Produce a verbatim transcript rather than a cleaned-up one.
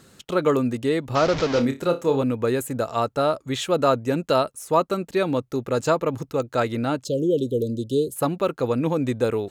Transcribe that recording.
ರಾಷ್ಟ್ರಗಳೊಂದಿಗೆ ಭಾರತದ ಮಿತ್ರತ್ವವನ್ನು ಬಯಸಿದ ಆತ, ವಿಶ್ವದಾದ್ಯಂತ ಸ್ವಾತಂತ್ರ್ಯ ಮತ್ತು ಪ್ರಜಾಪ್ರಭುತ್ವಕ್ಕಾಗಿನ ಚಳುವಳಿಗಳೊಂದಿಗೆ ಸಂಪರ್ಕವನ್ನು ಹೊಂದಿದ್ದರು.